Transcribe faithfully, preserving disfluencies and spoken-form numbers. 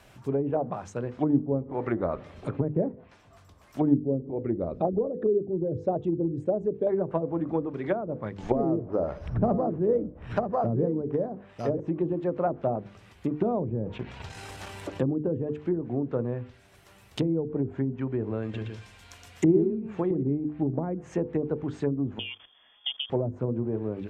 Por aí já basta, né? Por enquanto, obrigado. Ah, como é que é? Por enquanto, obrigado. Agora que eu ia conversar, te entrevistar, você pega e já fala por enquanto, obrigado, rapaz? Vaza. Já vazei. Já vazei. Tá vendo como é que é? Tá é assim que a gente é tratado. Então, gente, é muita gente pergunta, né? Quem é o prefeito de Uberlândia? Ele foi eleito por mais de setenta por cento dos votos da população de Uberlândia.